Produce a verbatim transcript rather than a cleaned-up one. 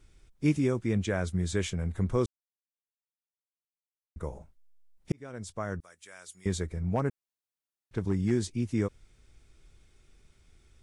Ethiopian jazz musician and composer. Goal. He got inspired by jazz music and wanted to actively use Ethiopian